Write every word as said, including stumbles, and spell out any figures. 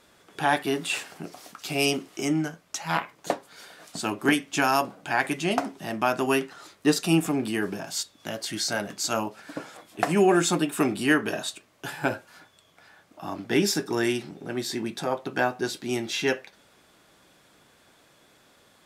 package came intact. So great job packaging. And by the way, this came from GearBest. That's who sent it. So if you order something from GearBest, um, basically, let me see, we talked about this being shipped